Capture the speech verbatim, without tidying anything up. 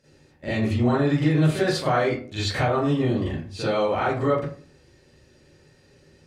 And if you wanted to get in a fist fight, just cut on the union. So I grew up